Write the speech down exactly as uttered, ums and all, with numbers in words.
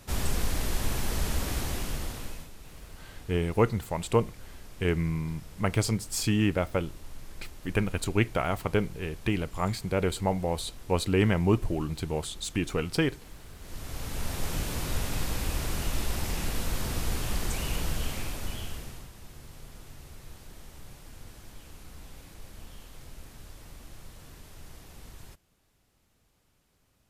øh, ryggen for en stund. Øhm, man kan sådan sige i hvert fald, i den retorik, der er fra den øh, del af branchen, der er det jo som om vores, vores legeme er modpolen til vores spiritualitet.